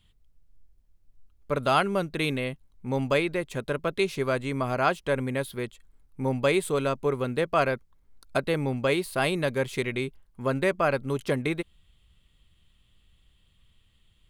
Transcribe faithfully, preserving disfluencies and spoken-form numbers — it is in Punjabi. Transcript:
ਪ੍ਰਧਾਨ ਮੰਤਰੀ ਨੇ ਮੁੰਬਈ ਦੇ ਛੱਤਰਪਤੀ ਸ਼ਿਵਾਜੀ ਮਹਾਰਾਜ ਟਰਮਿਨਸ ਵਿੱਚ ਮੁੰਬਈ ਸੋਲਾਪੁਰ ਵੰਦੇ ਭਾਰਤ ਅਤੇ ਮੁੰਬਈ ਸਾਈਂਨਗਰ ਸ਼ਿਰੜੀ ਵੰਦੇ ਭਾਰਤ ਨੂੰ ਝੰਡੀ ਦਿਖਾਈ